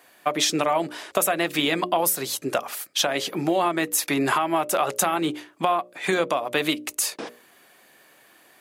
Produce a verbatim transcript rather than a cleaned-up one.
arabischen Raum, das eine W M ausrichten darf. Scheich Mohammed bin Hamad Al Thani war hörbar bewegt.